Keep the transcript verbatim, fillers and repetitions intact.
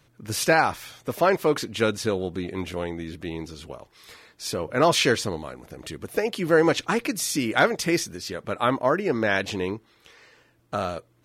the staff, the fine folks at Judd's Hill, will be enjoying these beans as well. So, and I'll share some of mine with them too. But thank you very much. I could see, I haven't tasted this yet, but I'm already imagining uh,